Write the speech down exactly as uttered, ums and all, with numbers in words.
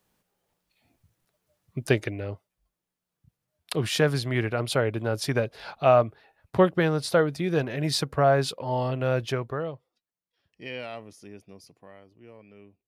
I'm thinking no. Oh, Chev is muted. I'm sorry, I did not see that. Um, Porkman, let's start with you then. Any surprise on uh, Joe Burrow? Yeah, obviously it's no surprise. We all knew